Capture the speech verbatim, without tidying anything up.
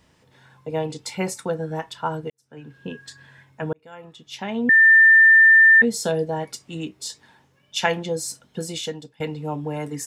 We're going to test whether that target's been hit, and we're going to change so that it changes position depending on where this